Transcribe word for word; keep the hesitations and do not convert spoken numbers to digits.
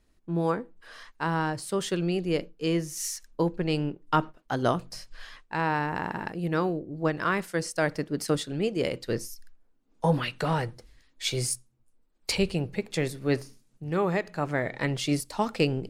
more. Uh, social media is opening up a lot. Uh, you know, when I first started with social media, it was, oh my God, she's taking pictures with no head cover and she's talking